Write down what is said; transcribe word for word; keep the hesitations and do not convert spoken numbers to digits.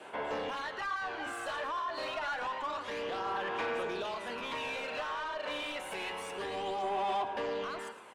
Här dansar halgar och torskar, för glasen glirrar i sitt skåp.